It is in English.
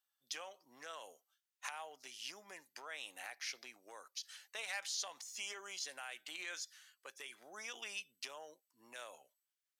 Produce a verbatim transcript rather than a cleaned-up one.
don't know how the human brain actually works. They have some theories and ideas, but they really don't know